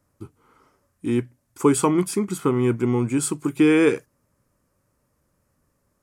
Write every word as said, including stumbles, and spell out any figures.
E foi só muito simples para mim abrir mão disso, porque